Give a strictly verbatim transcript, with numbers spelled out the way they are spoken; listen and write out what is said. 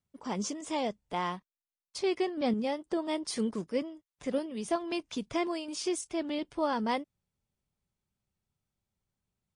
관심사였다. 최근 몇 년 동안 중국은 드론 위성 및 기타 무인 시스템을 포함한